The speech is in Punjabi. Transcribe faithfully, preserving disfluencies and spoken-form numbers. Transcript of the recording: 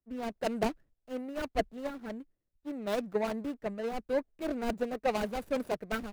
ਦੀਆਂ ਕੰਧਾਂ ਇੰਨੀਆਂ ਪਤਲੀਆਂ ਹਨ ਕਿ ਮੈਂ ਗੁਆਂਢੀ ਕਮਰਿਆਂ ਤੋਂ ਘਿਰਨਾਜਨਕ ਆਵਾਜ਼ਾਂ ਸੁਣ ਸਕਦਾ ਹਾਂ।